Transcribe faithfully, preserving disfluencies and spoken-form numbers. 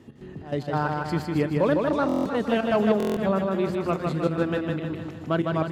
Existien. Volem parlar de treure un element de la revista de Marit